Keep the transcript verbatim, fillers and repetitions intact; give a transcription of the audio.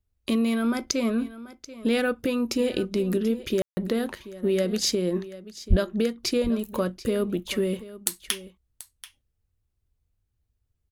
I nino matin liro piny tye I digri pyera adek wi abicel dok byek tye ni kot pe obicwe.